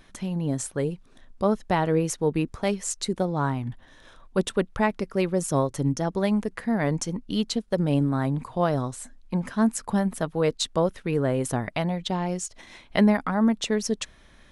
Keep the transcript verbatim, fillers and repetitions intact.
Simultaneously, both batteries will be placed to the line, which would practically result in doubling the current in each of the mainline coils, in consequence of which both relays are energized and their armatures attracted.